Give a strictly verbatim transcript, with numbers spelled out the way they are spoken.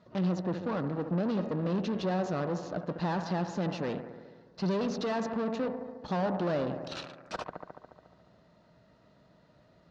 and has performed with many of the major jazz artists of the past half century. Today's jazz portrait, Paul Bley.